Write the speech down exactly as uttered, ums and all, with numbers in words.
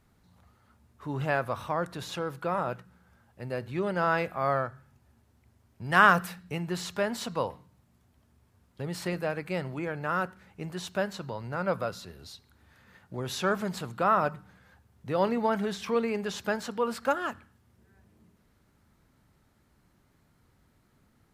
who have a heart to serve God, and that you and I are not indispensable. Let me say that again. We are not indispensable. None of us is. We're servants of God. The only one who's truly indispensable is God.